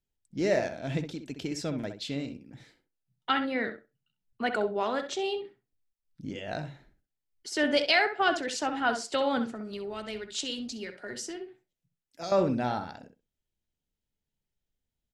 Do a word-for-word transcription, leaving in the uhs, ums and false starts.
Yeah, I keep the case on my chain. On your, like a wallet chain? Yeah. So the AirPods were somehow stolen from you while they were chained to your person? Oh, nah.